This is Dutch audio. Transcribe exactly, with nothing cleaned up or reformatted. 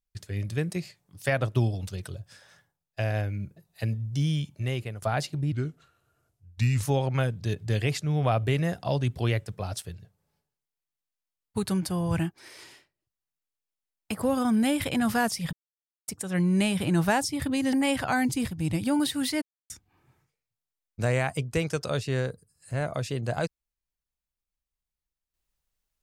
tweeëntwintig verder doorontwikkelen. Um, en die negen innovatiegebieden, die vormen de, de richtsnoer waarbinnen al die projecten plaatsvinden. Goed om te horen. Ik hoor al negen innovatiegebieden. Ik dat er negen innovatiegebieden, negen R en T-gebieden. Jongens, hoe zit het? Nou ja, ik denk dat als je, hè, als je in de uit